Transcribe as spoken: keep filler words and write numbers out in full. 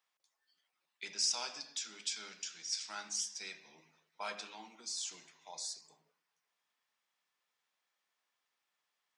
He decided to return to his friend's stable by the longest route possible.